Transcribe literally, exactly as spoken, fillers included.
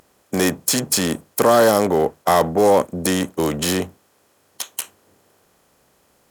n'etiti triangle abụọ dị ojii.